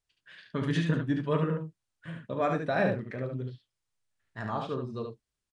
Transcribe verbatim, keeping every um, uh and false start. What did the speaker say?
مفيش تبديل بره. طبعا انت عارف الكلام ده. احنا عشرة بالظبط.